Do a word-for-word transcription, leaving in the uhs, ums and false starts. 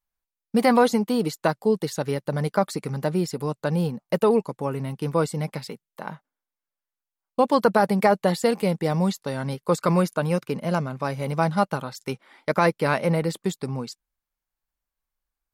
Miten voisin tiivistää kultissa viettämäni kaksikymmentäviisi vuotta niin, että ulkopuolinenkin voisi ne käsittää? Lopulta päätin käyttää selkeimpiä muistojani, koska muistan jotkin elämänvaiheeni vain hatarasti ja kaikkea en edes pysty muistamaan.